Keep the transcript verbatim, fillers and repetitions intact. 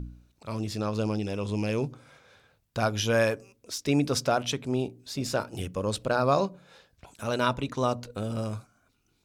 a oni si navzájom ani nerozumejú. Takže s týmito starčekmi si sa neporozprával, ale napríklad uh,